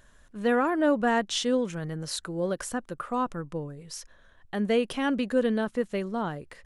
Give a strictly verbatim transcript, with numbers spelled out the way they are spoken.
There are no bad children in the school except the Cropper boys, and they can be good enough if they like.